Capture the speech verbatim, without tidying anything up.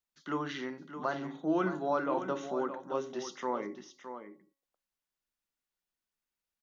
explosion, one whole wall of the fort was destroyed.